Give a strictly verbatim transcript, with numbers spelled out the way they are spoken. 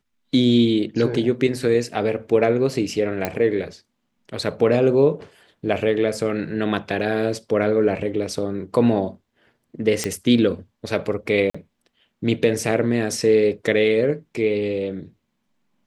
Y lo que Sí. yo pienso es, a ver, por algo se hicieron las reglas. O sea, por algo las reglas son no matarás, por algo las reglas son como de ese estilo. O sea, porque mi pensar me hace creer que